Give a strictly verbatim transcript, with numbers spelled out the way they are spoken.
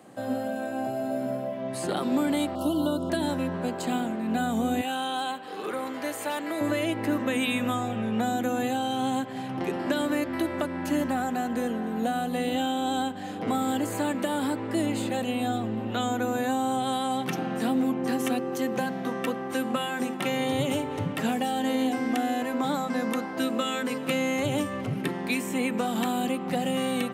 सामने खलोता वे पछाण ना होया, रोंदे सानू वेख बेईमान ना रोया। किद्दां वे तू पत्थरां ना दिल ला लिया, मार साडा हक शरेआम ना रोया। झूठा मूठा सच दा तू पुत बन के खड़ा रहा, मर मावे बुत बन के किसी बहार करे